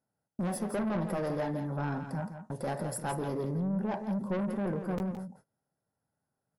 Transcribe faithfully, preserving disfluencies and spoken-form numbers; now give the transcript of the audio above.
Nella seconda metà degli anni novanta, al Teatro Stabile dell'Umbria incontra Luca Ruff.